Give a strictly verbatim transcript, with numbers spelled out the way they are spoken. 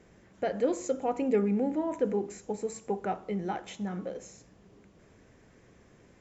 But those supporting the removal of the books also spoke up in large numbers.